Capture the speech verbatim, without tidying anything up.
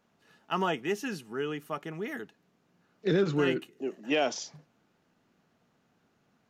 I'm like, this is really fucking weird. It is weird. Like, yes.